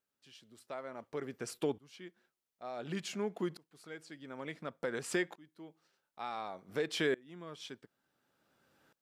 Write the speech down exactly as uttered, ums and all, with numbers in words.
че ще доставя на първите сто души а, лично, които в последствие ги намалих на петдесет, които а, вече имаше